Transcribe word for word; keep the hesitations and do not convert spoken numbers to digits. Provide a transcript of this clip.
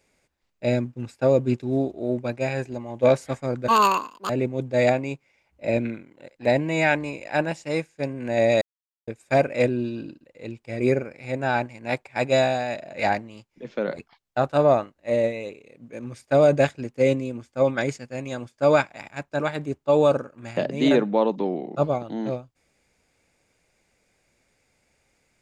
آآ بمستوى بهدوء وباجهّز لموضوع السفر ده بقى لي مدة يعني، آمم لإن يعني أنا شايف إن فرق ال الcareer هنا عن هناك حاجة يعني في فرق. آه طبعًا، آآ بمستوى دَخْل تاني، مستوى معيشة تانية، مستوى حتى الواحد يتطوّر تقدير مهنيًا برضه. طبعًا، إمم. طبعًا.